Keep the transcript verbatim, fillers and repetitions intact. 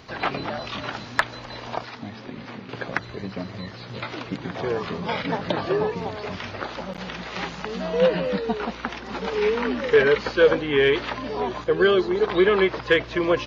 Nice thing is the color footage on here, so keep your toes in. Okay, that's seventy-eight. And really, we don't, we don't need to take too much